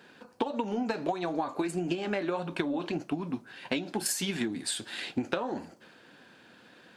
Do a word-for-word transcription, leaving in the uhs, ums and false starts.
Todo mundo é bom em alguma coisa, ninguém é melhor do que o outro em tudo. É impossível isso. Então,